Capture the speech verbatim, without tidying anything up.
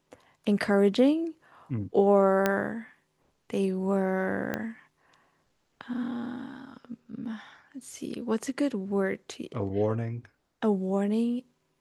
encouraging, Mm. or they were, um, let's see, what's a good word to A warning. a warning?